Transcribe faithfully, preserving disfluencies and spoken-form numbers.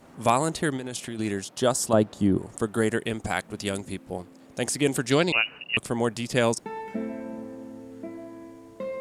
Volunteer ministry leaders just like you for greater impact with young people. Thanks again for joining. Look for more details